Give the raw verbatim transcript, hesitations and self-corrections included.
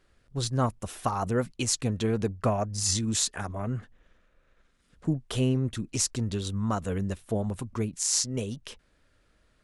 Was not the father of Iskander the god Zeus Ammon, who came to Iskander's mother in the form of a great snake?